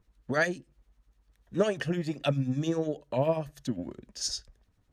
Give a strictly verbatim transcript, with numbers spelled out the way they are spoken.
right? Not including a meal afterwards.